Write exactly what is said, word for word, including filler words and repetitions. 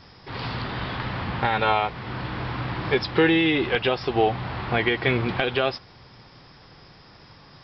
and uh, it's pretty adjustable. Like, it can adjust